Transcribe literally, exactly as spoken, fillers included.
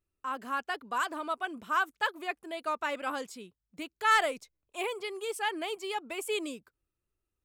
आघातक बाद हम अपन भाव तक व्यक्त नहि कऽ पाबि रहल छी। धिक्कार अछि! एहन जिनगीसँ नहि जीयब बेसी नीक।